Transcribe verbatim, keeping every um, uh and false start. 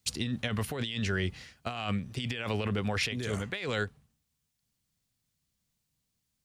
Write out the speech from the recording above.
in, uh, before the injury, um, he did have a little bit more shake yeah. to him at Baylor.